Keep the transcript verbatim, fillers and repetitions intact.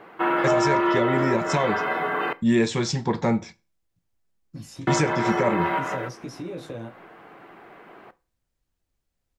es hacer, qué habilidad sabes. Y eso es importante. Y sí, Y certificarlo. y sabes que sí, o sea,